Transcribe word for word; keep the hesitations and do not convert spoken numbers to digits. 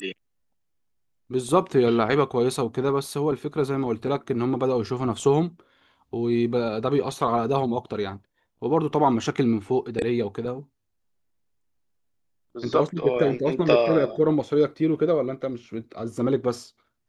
دي. بالظبط، هي اللعيبه كويسه وكده، بس هو الفكره زي ما قلت لك ان هم بداوا يشوفوا نفسهم، ويبقى ده بيأثر على ادائهم اكتر يعني. وبرضه طبعا مشاكل من فوق اداريه وكده. انت اصلا بالظبط، بت... اه انت يعني اصلا انت بتتابع الكوره المصريه كتير وكده، ولا انت مش بت... على الزمالك بس؟